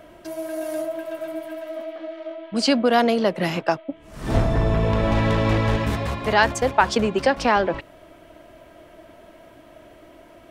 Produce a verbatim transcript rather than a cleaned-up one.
मुझे बुरा नहीं लग रहा है काकू। विराट सर पाखी दीदी का ख्याल रख